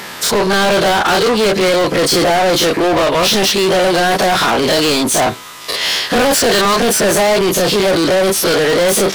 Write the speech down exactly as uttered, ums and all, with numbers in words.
Slug naroda, a drugi je prijedlog predsjedavajućeg kluba bošnjačkih delegata Halida Genjca. Hrvatska demokratska zajednica hiljadu devetsto devedeset